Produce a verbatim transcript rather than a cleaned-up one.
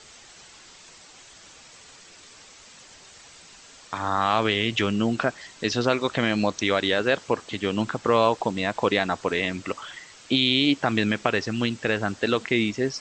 Ah, ve, yo nunca, eso es algo que me motivaría a hacer porque yo nunca he probado comida coreana, por ejemplo. Y también me parece muy interesante lo que dices